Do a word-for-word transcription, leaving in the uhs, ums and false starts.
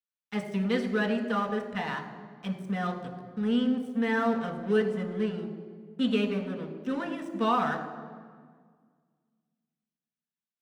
As soon as Ruddy saw this path and smelled the clean smell of woods and leaves, he gave a little joyous bark